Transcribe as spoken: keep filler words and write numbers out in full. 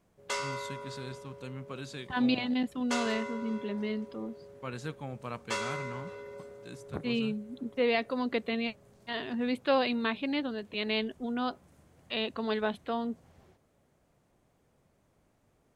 No sé qué es esto. También parece También como... es uno de esos implementos. Parece como para pegar, ¿no? Esta sí, cosa. Se veía como que tenía... He visto imágenes donde tienen uno eh, como el bastón